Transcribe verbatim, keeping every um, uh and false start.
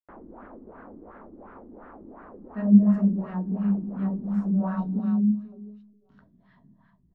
ten mezi dvěmi nějaký zvláštní